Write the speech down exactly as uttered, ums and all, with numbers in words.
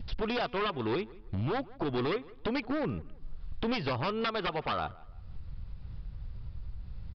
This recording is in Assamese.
পুলি আঁতৰাবলৈ মোক ক'বলৈ তুমি কোন? তুমি জহন্নামে যাব পাৰা।